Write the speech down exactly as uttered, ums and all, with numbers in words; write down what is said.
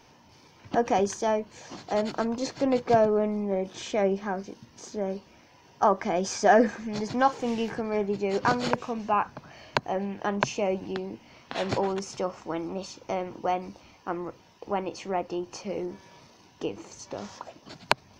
Okay, so um, I'm just going to go and uh, show you how to say. Okay, so there's nothing you can really do. I'm going to come back um, and show you um, all the stuff when this um, when I'm when it's ready to give stuff.